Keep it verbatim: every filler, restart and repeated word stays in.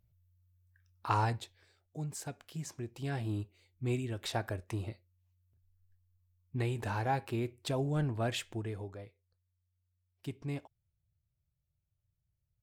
आज उन सब की स्मृतियां ही मेरी रक्षा करती हैं। नई धारा के चौवन वर्ष पूरे हो गए। कितने